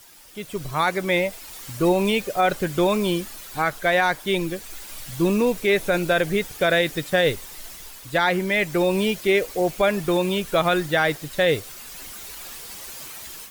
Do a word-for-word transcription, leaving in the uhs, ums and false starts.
किछु भाग में डोंगीक अर्थ डोंगी आ कयाकिंग दुनू के संदर्भित करैत छै, जाहिमे डोंगी के ओपन डोंगी कहल जाइत छै।